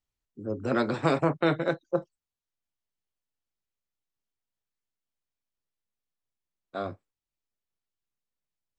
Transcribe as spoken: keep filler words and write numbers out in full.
للدرجة؟ اه.